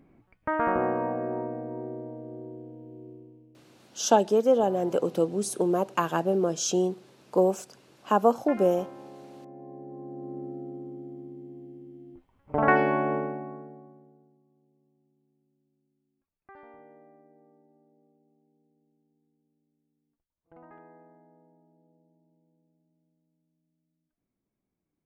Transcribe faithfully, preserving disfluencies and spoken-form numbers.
شاگرد راننده اتوبوس اومد عقب ماشین، گفت هوا خوبه؟